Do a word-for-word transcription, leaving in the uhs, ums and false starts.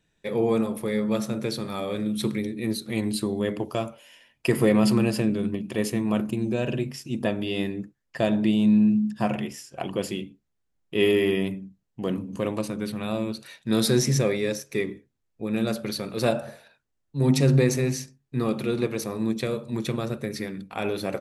o bueno, fue bastante sonado en su, prin- en, su en su época, que fue más o menos en el dos mil trece, Martin Garrix y también Calvin Harris, algo así. Eh, bueno, fueron bastante sonados. No sé si sabías que una de las personas, o sea, muchas veces nosotros le prestamos mucha, mucha más atención a los artistas